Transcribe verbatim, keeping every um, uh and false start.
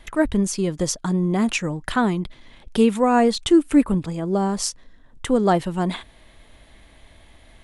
Discrepancy of this unnatural kind gave rise too frequently, alas, to a life of unhappiness.